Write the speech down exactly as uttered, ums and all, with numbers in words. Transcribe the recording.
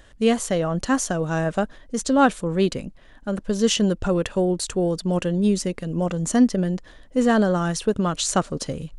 The essay on Tasso, however, is delightful reading, and the position the poet holds towards modern music and modern sentiment is analysed with much subtlety.